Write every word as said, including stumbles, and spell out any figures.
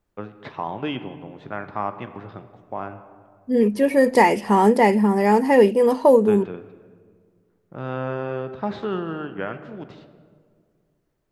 呃长的一种东西，但是它并不是很宽。嗯，就是窄长窄长的，然后它有一定的厚度嘛。对对，呃，它是圆柱体。